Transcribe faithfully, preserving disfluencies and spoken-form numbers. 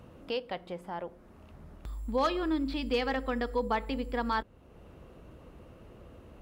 Cake cut చేశారు. OU నుంచి దేవరకొండకు బట్టి విక్రమార్క